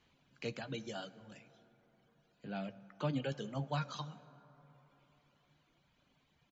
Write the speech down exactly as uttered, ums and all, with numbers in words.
Kể cả bây giờ cũng vậy. Là có những đối tượng nó quá khó.